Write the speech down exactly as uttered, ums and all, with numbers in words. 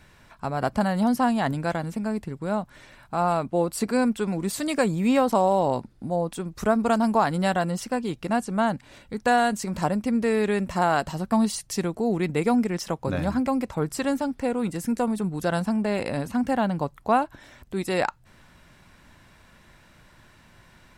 아마 나타나는 현상이 아닌가라는 생각이 들고요. 아, 뭐 지금 좀 우리 순위가 이 위여서 뭐 좀 불안불안한 거 아니냐라는 시각이 있긴 하지만 일단 지금 다른 팀들은 다 다섯 경기씩 치르고 우린 네 경기를 치렀거든요. 네. 한 경기 덜 치른 상태로 이제 승점이 좀 모자란 상대 상태라는 것과 또 이제